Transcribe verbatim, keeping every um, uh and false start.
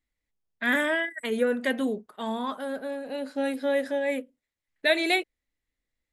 อ่าไอโยนกระดูกอ๋อเออเออเออเคยเคยเคยแล้วนี้เล่น